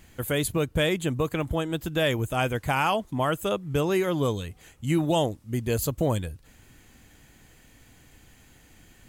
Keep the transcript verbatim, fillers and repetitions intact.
their Facebook page and book an appointment today with either Kyle, Martha, Billy, or Lily. You won't be disappointed.